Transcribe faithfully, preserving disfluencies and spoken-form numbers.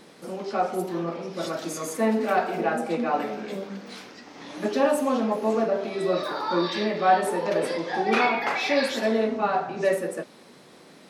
Lučka kulturno-informativnog centra i Gradske galerije. Večeras možemo pogledati izložbu koju čini dvadeset devet skulptura, šest reljefa i deset